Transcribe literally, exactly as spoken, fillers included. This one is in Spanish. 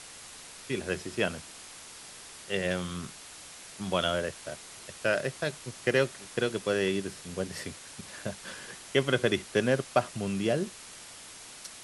Sí, las decisiones. Em, bueno, a ver esta. Esta, esta creo que creo que puede ir cincuenta y cincuenta. ¿Qué preferís? ¿Tener paz mundial